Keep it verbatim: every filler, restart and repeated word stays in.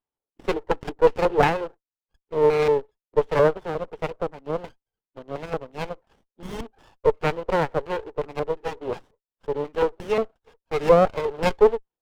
se les complicó traslados. Eh, los trabajos se van a empezar hasta mañana, mañana en la mañana, y están trabajando y terminando en dos días. Serían dos días, sería el miércoles